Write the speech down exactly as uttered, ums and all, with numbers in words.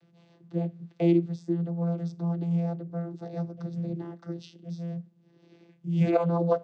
eighty percent of the world is going to hell to burn forever because they're not Christians. You don't know what